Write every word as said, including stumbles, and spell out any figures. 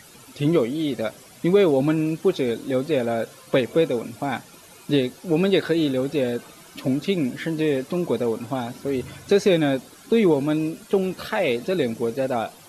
挺有意义的，因为我们不只了解了北碚的文化，也我们也可以了解重庆甚至中国的文化，所以这些呢对于我们中泰这两个国家的